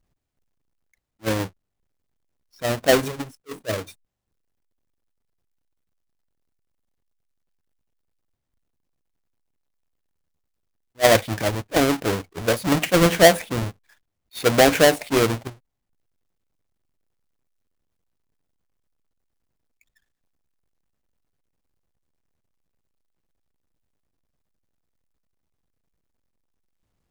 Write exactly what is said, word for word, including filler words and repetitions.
É, são casos muito especiais. Ela aqui em casa tem, pô. Eu gosto muito de fazer um churrasquinho. Sou bom churrasqueiro.